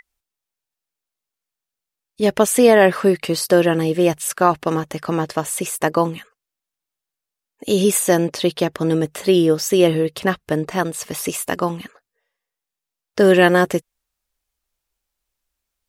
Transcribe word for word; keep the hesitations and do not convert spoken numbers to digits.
Jag passerar sjukhusdörrarna i vetskap om att det kommer att vara sista gången. I hissen trycker jag på nummer tre och ser hur knappen tänds för sista gången. Dörrarna till